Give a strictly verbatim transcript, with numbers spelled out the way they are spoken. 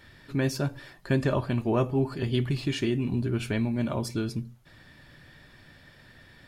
Messer könnte auch ein Rohrbruch erhebliche Schäden und Überschwemmungen auslösen.